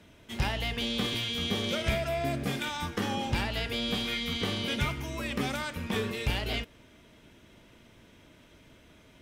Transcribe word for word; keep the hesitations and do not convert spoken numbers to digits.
Alemi